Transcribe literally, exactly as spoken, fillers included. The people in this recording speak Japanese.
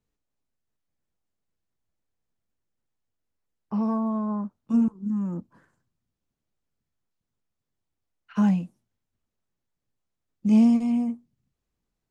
ああ、うんうん。はい。ねえ。